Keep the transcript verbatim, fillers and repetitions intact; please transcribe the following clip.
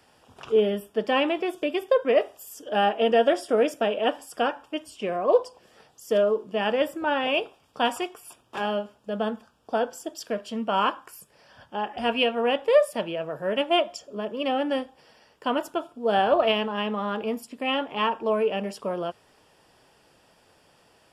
is The Diamond as Big as the Ritz, uh, and Other Stories by F. Scott Fitzgerald. So that is my Classics of the Month Club subscription box. Uh, have you ever read this? Have you ever heard of it? Let me know in the comments below, and I'm on Instagram at Lori underscore love.